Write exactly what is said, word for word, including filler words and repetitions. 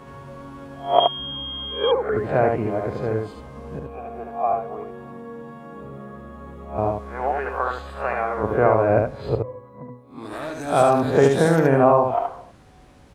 Pretty tacky, like I said. It's been five weeks. Uh, it won't be the first thing I've ever felt that. So, um, stay tuned and I'll